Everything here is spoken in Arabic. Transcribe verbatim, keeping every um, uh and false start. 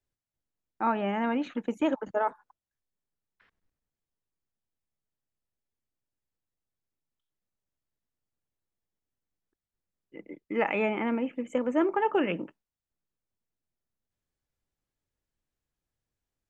اه يعني انا ماليش في الفسيخ بصراحه. لا يعني انا ماليش في الفسيخ، بس انا ممكن اكل رنجة.